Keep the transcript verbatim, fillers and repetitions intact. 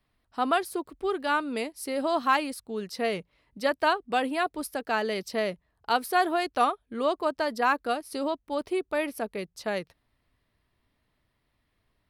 हमर सुखपुर गाममे सेहो हाई इस्कूल छै जतय बढ़िआँ पुस्तकालय छै, अवसर होय तँ लोक ओतय जा कऽ सेहो पोथी पढ़ि सकैत छथि।